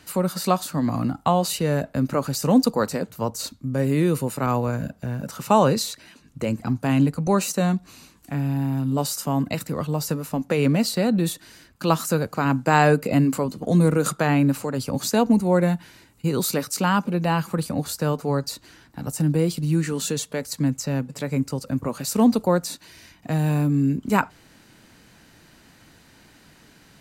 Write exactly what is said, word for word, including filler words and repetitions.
voor de geslachtshormonen. Als je een progesterontekort hebt, wat bij heel veel vrouwen uh, het geval is, denk aan pijnlijke borsten, uh, last van, echt heel erg last hebben van P M S, hè, dus klachten qua buik en bijvoorbeeld onderrugpijnen voordat je ongesteld moet worden, heel slecht slapen de dagen voordat je ongesteld wordt. Nou, dat zijn een beetje de usual suspects met uh, betrekking tot een progesterontekort. Um, ja.